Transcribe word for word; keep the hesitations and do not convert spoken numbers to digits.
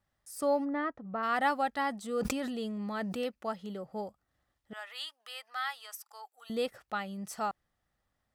सोमनाथ बाह्रवटा ज्योतिर्लिङ्गमध्ये पहिलो हो र ऋग्वेदमा यसको उल्लेख पाइन्छ।